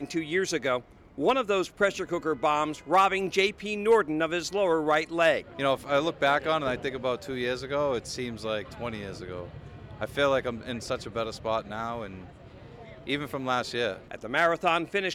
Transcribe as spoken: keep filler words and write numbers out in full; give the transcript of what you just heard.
Two years ago, one of those pressure cooker bombs robbing J P Norton of his lower right leg. You know, if I look back on it and I think about two years ago, it seems like twenty years ago. I feel like I'm in such a better spot now, and even from last year. At the marathon finish